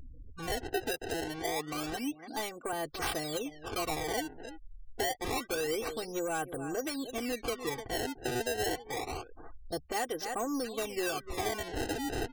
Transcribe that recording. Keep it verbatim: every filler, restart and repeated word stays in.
Mister Madman, I am glad to say, said I, that are days when you are the living image of your own. But that is only when you are planning